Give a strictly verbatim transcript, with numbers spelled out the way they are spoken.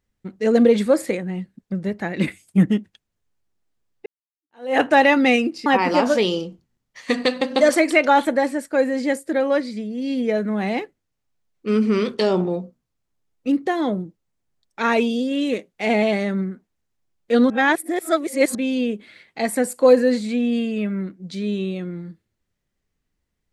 Eu lembrei de você, né? Um detalhe. Aleatoriamente. Não é Ai, porque lá vo- vem. eu sei que você gosta dessas coisas de astrologia, não é? Uhum, amo. Então, aí é, eu não resolvi sobre essas coisas de, de